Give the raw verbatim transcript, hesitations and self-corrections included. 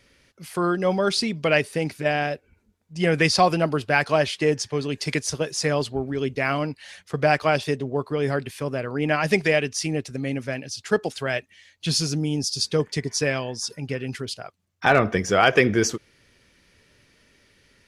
for No Mercy, but I think that, you know, they saw the numbers Backlash did. Supposedly ticket sales were really down for Backlash. They had to work really hard to fill that arena. I think they added Cena to the main event as a triple threat, just as a means to stoke ticket sales and get interest up. I don't think so. I think this